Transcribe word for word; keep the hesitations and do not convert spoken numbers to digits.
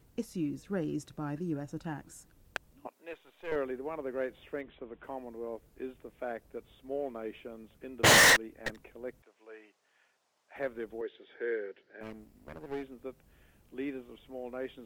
issues raised by the U S attacks. Not necessarily. One of the great strengths of the Commonwealth is the fact that small nations, individually and collectively, have their voices heard. And one of the reasons that leaders of small nations